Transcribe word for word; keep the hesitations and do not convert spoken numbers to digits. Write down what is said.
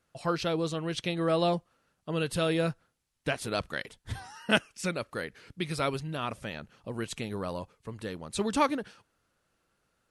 harsh I was on Rich Cangarello, I'm going to tell you, that's an upgrade. It's an upgrade because I was not a fan of Rich Cangarello from day one. So we're talking